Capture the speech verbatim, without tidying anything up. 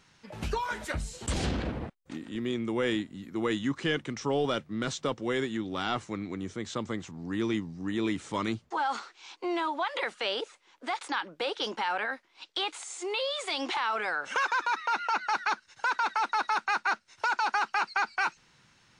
Gorgeous! You mean the way the way you can't control that messed up way that you laugh when, when you think something's really, really funny? Well, no wonder, Faith. That's not baking powder. It's sneezing powder.